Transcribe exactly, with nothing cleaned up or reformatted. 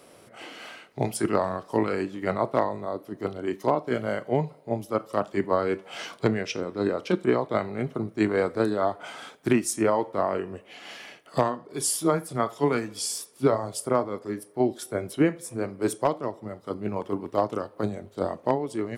Mums ir kolēģi gan attālināti, gan arī klātienē, un mums darba kārtībā ir lemjošajā daļā četri jautājumi un informatīvajā daļā trīs jautājumi. Es aicinātu kolēģis strādāt līdz pulkstens vienpadsmitiem bez pārtraukumiem, kādu minūtu varbūt ātrāk paņemt pauzi, jo